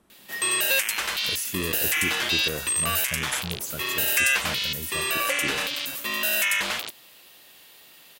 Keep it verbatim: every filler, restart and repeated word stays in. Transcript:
Let's see a clip with a nice and smooth structure. It's quite an exotic feel.